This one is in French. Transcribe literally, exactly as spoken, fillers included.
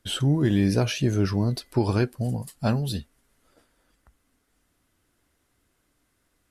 Ci-dessous et les archives jointes pour répondre. Allons-y.